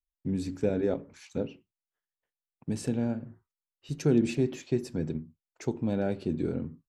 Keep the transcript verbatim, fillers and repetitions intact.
müzikler yapmışlar. Mesela hiç öyle bir şey tüketmedim. Çok merak ediyorum.